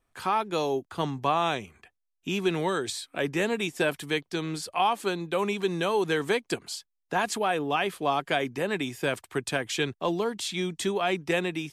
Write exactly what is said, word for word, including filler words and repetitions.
Chicago combined. Even worse, identity theft victims often don't even know they're victims. That's why LifeLock Identity Theft Protection alerts you to identity